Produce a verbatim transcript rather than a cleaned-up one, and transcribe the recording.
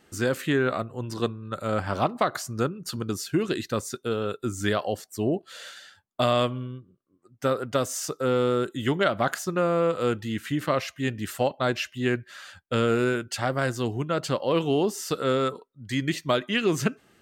sehr viel an unseren äh, Heranwachsenden, zumindest höre ich das äh, sehr oft so, ähm, da, dass äh, junge Erwachsene, äh, die FIFA spielen, die Fortnite spielen, äh, teilweise hunderte Euros, äh, die nicht mal ihre sind,